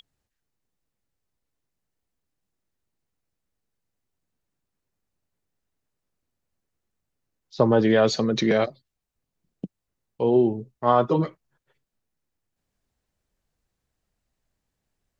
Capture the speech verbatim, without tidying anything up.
समझ गया समझ गया। ओ हाँ तो मैं-